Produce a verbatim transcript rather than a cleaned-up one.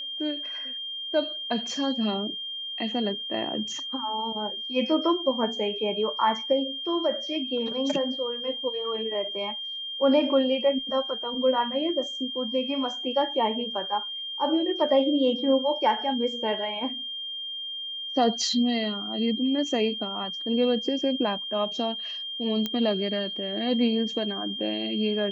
तो सब अच्छा था, ऐसा लगता है आज। हाँ, ये तो तुम बहुत सही कह रही हो। आजकल तो बच्चे गेमिंग कंसोल में खोए हुए रहते हैं। उन्हें गुल्ली डंडा, पतंग उड़ाना या रस्सी कूदने की मस्ती का क्या ही पता। अभी उन्हें पता ही नहीं है कि वो क्या क्या मिस कर रहे हैं। सच में यार, ये तुमने सही कहा। आजकल के बच्चे सिर्फ लैपटॉप्स और फोन्स में लगे रहते हैं, रील्स बनाते हैं, ये